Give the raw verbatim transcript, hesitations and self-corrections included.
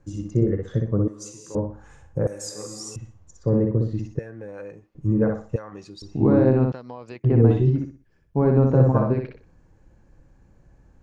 visiter. Elle est très connue aussi pour euh, son, son écosystème euh, universitaire, mais aussi Ouais, notamment avec M I T. Ouais, notamment avec